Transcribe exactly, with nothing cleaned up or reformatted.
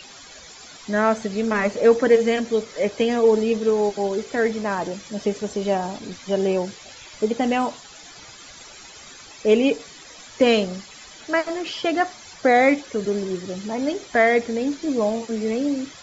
Nossa, demais. Eu, por exemplo, tenho o livro Extraordinário. Não sei se você já, já leu. Ele também é um... Ele tem, mas não chega perto do livro. Mas nem perto, nem de longe, nem...